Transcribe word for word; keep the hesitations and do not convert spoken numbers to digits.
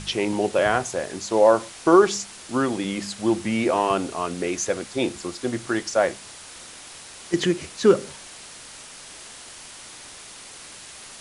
chain multi-asset. And so our first release will be on, on May seventeenth. So it's going to be pretty exciting. It's so